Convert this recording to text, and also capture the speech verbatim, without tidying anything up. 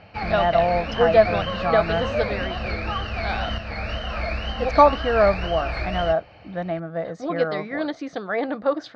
metal okay. type We're definitely, of genre. No, this is a very, uh, it's called Hero of War. I know that the name of it is we'll Hero We'll get there. You're going to see some random posts from